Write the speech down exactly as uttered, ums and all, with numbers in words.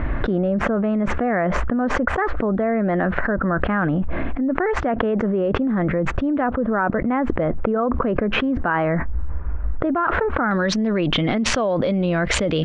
He named Sylvanus Ferris the most successful dairyman of Herkimer County. In the first decades of the eighteen hundreds, teamed up with Robert Nesbitt, the old Quaker cheese buyer. They bought from farmers in the region and sold in New York City.